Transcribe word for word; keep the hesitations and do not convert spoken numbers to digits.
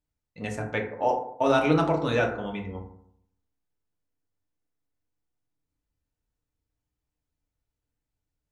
en ese aspecto. O, o darle una oportunidad como mínimo.